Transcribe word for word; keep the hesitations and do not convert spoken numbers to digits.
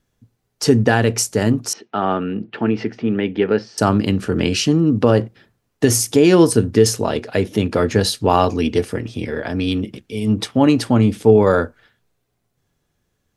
to that extent, um, twenty sixteen may give us some information, but the scales of dislike, I think, are just wildly different here. I mean, in twenty twenty-four,